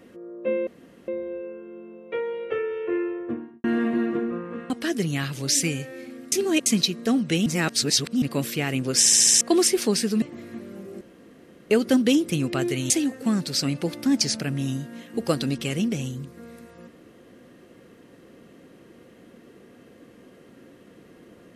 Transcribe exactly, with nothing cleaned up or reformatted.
Apadrinhar você, se não sentir tão bem, é a sua me confiar em você, como se fosse do meu. Eu também tenho padrinhos. Sei o quanto são importantes para mim, o quanto me querem bem.